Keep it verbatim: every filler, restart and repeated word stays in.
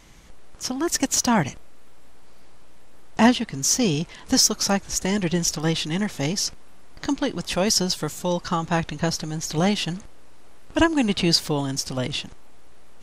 So let's get started. As you can see, this looks like the standard installation interface, complete with choices for full, compact, and custom installation, but I'm going to choose full installation.